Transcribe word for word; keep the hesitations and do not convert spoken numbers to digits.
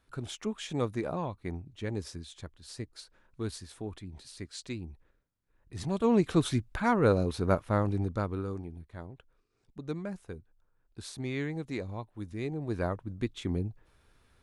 Construction of the ark in Genesis chapter six, verses fourteen to sixteen, is not only closely parallel to that found in the Babylonian account, but the method, the smearing of the ark within and without with bitumen,